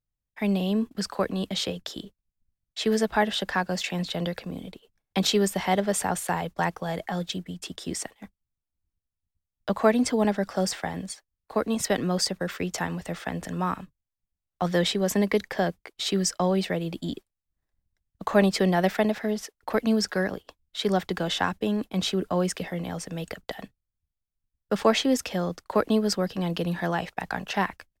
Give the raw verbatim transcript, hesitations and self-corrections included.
Her name was Courtney Ashay Key. She was a part of Chicago's transgender community, and she was the head of a South Side Black-led L G B T Q center. According to one of her close friends, Courtney spent most of her free time with her friends and mom. Although she wasn't a good cook, she was always ready to eat. According to another friend of hers, Courtney was girly. She loved to go shopping, and she would always get her nails and makeup done. Before she was killed, Courtney was working on getting her life back on track,